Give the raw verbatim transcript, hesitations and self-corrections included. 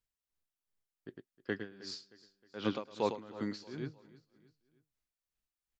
O que é que é isso? É juntar pessoal que não é conhecido?